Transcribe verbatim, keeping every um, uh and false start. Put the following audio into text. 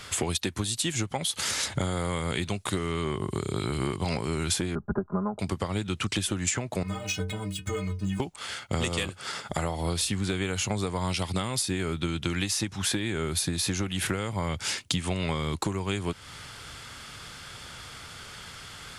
faut rester positif, je pense. Euh, et donc, euh, euh, bon, euh, c'est peut-être maintenant qu'on peut parler de toutes les solutions qu'on a chacun un petit peu à notre niveau. Euh, Lesquelles ? Alors, euh, si vous avez la chance d'avoir un jardin, c'est de, de laisser pousser euh, ces, ces jolies fleurs euh, qui vont euh, colorer votre